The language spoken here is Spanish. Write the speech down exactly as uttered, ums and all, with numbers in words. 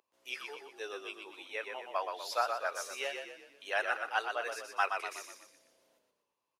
hijo de Domingo Guillermo Bauzá García y Ana Álvarez Márquez.